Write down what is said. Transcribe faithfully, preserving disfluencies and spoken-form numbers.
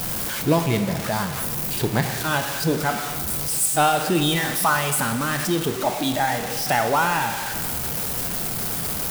ลอกเลียนแบบได้ถูกไหมอ่าถูกครับเอ่อคืออย่างนี้ฮะไฟล์สามารถที่จะถูก copy ได้แต่ว่า